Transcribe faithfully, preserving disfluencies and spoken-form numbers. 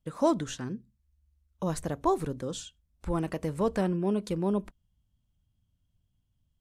ερχόντουσαν, ο Αστραπόβροντος, που ανακατευόταν μόνο και μόνο